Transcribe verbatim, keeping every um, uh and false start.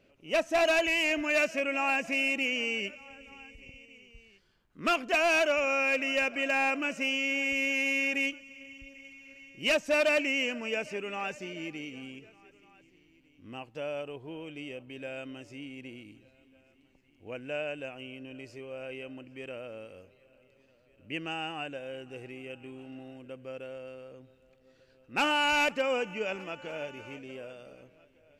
يسر لي ميسر العسير مقدار لي بلا مسير يسر لي ميسر العسير مقداره لي بلا مسير ولا لعين لسواي مدبرا بما على ظهري يدوم دبرا ما توجه المكاره ليا